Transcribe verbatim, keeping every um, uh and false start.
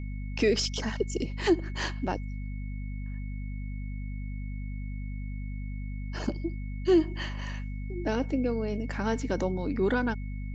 교육시켜야지. 맞아. 나 같은 경우에는 강아지가 너무 요란한